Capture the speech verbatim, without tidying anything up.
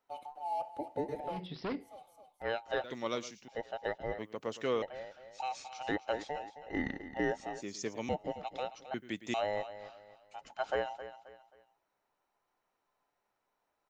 Et tu sais? Exactement, là, je suis tout avec toi parce que c'est vraiment tu peux péter.